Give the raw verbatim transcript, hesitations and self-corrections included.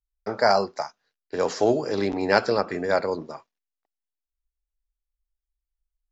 blanca alta, però fou eliminat en la primera ronda.